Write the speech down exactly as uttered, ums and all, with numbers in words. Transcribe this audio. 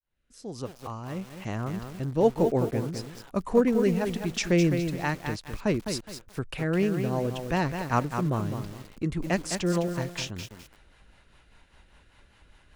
Muscles of eye, hand, and vocal organs accordingly have to be trained to act as pipes for carrying knowledge back out of the mind into external action.